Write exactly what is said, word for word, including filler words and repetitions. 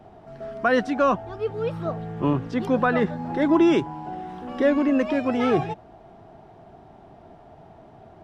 빨리 찍어. 여기 뭐 있어? 어, 찍고 빨리. 깨구리. 깨구리 있네, 깨구리.